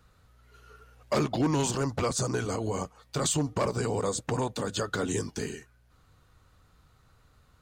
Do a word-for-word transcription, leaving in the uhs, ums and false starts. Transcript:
Algunos reemplazan el agua tras un par de horas por otra ya caliente.